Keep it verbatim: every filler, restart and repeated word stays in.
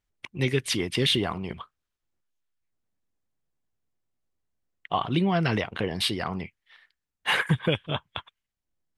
那个姐姐是养女吗？啊，另外那两个人是养女。